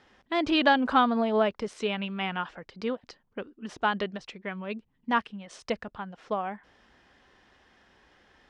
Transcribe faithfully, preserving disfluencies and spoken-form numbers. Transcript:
And he'd uncommonly like to see any man offer to do it, responded Mister Grimwig, knocking his stick upon the floor.